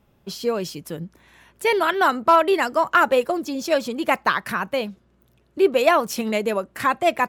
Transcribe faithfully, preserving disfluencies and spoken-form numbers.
小的时阵，这暖暖包你若讲阿伯讲真小的时阵，你甲打骹底，你袂晓穿咧对无？骹底甲